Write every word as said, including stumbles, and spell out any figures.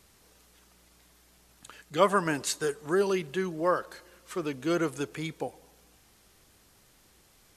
Governments that really do work for the good of the people.